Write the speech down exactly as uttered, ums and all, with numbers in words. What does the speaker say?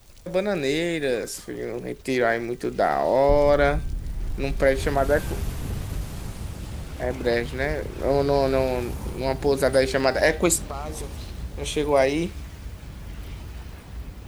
Bananeiras, foi um retiro aí muito da hora. Num prédio chamado Eco... É Brejo, né? Ou no, no, numa pousada aí chamada Ecoespaço. Não chegou aí?